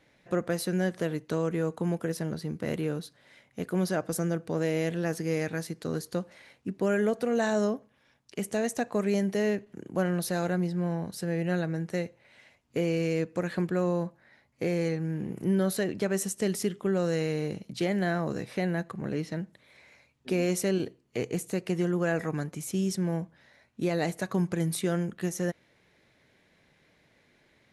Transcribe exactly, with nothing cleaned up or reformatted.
Apropiación del territorio, cómo crecen los imperios, eh, cómo se va pasando el poder, las guerras y todo esto. Y por el otro lado, estaba esta corriente, bueno, no sé, ahora mismo se me vino a la mente, eh, por ejemplo, em, no sé, ya ves este el círculo de Jena o de Jena, como le dicen, que es el eh, este que dio lugar al romanticismo y a la, esta comprensión que se